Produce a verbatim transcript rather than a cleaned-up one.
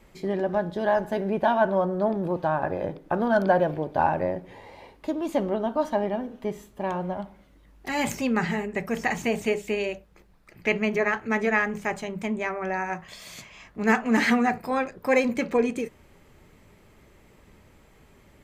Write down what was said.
della maggioranza invitavano a non votare, a non andare a votare, che mi sembra una cosa veramente strana. Eh sì, ma questa, se, se, se per maggiora, maggioranza, cioè intendiamo la, una, una, una corrente politica